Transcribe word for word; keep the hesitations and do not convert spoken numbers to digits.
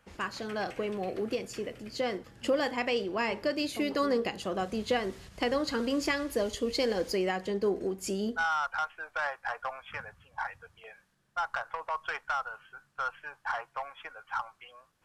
发生了规模 五点七 的地震。除了台北以外，各地区都能感受到地震。台东长滨乡则出现了最大震度五级。那它是在台东县的近海这边，那感受到最大的是的是台东县的长滨。